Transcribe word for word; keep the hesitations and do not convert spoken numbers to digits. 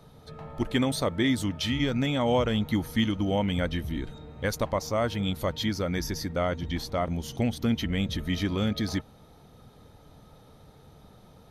Porque não sabeis o dia nem a hora em que o Filho do Homem há de vir. Esta passagem enfatiza a necessidade de estarmos constantemente vigilantes e